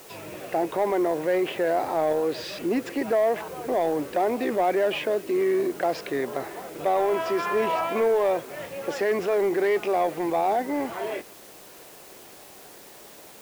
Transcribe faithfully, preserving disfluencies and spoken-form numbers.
Dann kommen noch welche aus Nitzkidorf, ja, und dann die Warjascher, die Gastgeber. Bei uns ist nicht nur das Hänsel und Gretel auf dem Wagen.